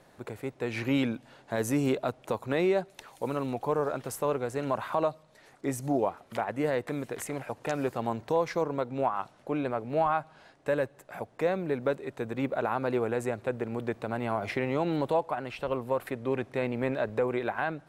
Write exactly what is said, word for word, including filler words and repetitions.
بكيفية تشغيل هذه التقنية، ومن المقرر أن تستغرق هذه المرحلة أسبوع. بعدها يتم تقسيم الحكام ل ثمانية عشر مجموعة، كل مجموعة ثلاث حكام للبدء التدريب العملي، والذي يمتد لمدة ثمانية وعشرين يوم. المتوقع أن يشتغل الفار في الدور الثاني من الدوري العام